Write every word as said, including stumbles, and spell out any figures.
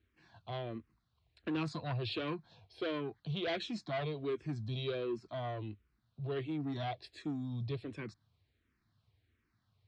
um, and also on her show. So he actually started with his videos um, where he reacts to different types